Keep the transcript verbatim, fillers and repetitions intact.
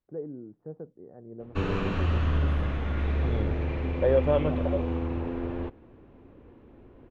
تلاقي الشاشه يعني لما ايوه فاهمك.